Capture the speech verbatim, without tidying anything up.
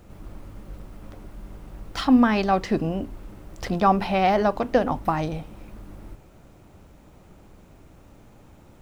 ทำไมเราถึงถึงยอมแพ้แล้วก็เดินออกไป